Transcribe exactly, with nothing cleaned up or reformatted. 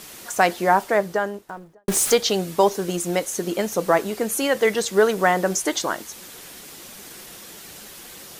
side here, after I've done, um, done stitching both of these mitts to the insole bright, you can see that they're just really random stitch lines.